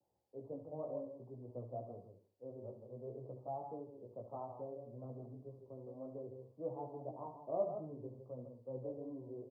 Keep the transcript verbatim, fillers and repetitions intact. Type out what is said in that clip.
it's important to keep yourself separated. It, it, it, it's a practice, it's a process. You're not going to be disciplined in one day. You're having the act of being disciplined, but it doesn't mean you're